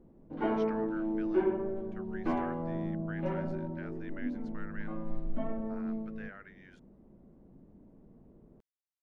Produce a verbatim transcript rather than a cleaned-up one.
a stronger villain to restart the franchise as the Amazing Spider-Man. Um, but they already used